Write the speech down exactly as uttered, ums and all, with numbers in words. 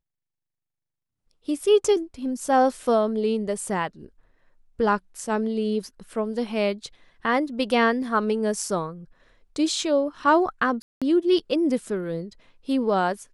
He seated himself firmly in the saddle, plucked some leaves from the hedge, and began humming a song, to show how absolutely indifferent he was